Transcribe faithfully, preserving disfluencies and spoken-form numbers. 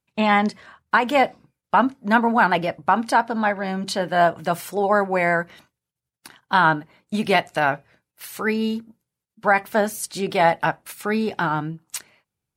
And I get bumped. Number one, I get bumped up in my room to the, the floor where um, you get the free breakfast. You get a free um,